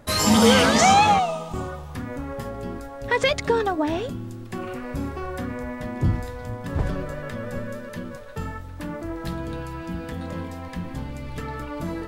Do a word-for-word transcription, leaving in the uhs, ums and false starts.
Has it gone away?